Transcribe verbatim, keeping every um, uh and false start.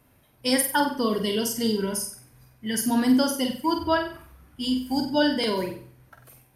Es autor de los libros "Los momentos del fútbol" y "Fútbol de hoy".